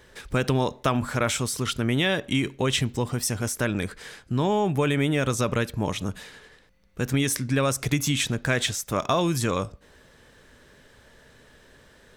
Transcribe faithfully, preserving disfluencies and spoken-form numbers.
Поэтому там хорошо слышно меня и очень плохо всех остальных, но более-менее разобрать можно. Поэтому если для вас критично качество аудио,